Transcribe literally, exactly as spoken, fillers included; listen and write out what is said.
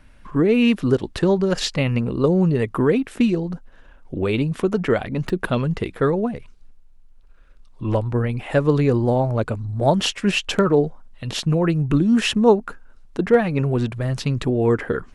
Brave little Tilda standing alone in a great field, waiting for the dragon to come and take her away. Lumbering heavily along like a monstrous turtle and snorting blue smoke, the dragon was advancing toward her.